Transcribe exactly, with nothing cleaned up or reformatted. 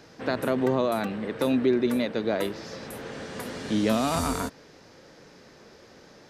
Tatrabuhaan itong building nito guys. Yan.